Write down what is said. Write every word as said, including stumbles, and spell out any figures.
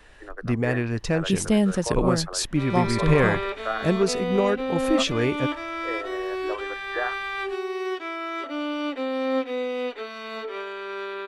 demanded attention, but was speedily repaired and was ignored officially at